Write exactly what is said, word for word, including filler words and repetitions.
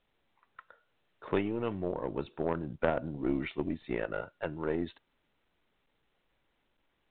Cleona Moore was born in Baton Rouge, Louisiana, and raised